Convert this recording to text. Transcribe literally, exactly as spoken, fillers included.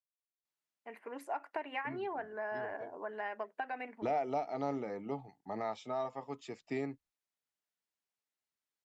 الفلوس اكتر يعني ايوه ولا فعلا. ولا بلطجة منهم؟ لا لا، انا اللي قايل لهم، ما انا عشان اعرف اخد شيفتين.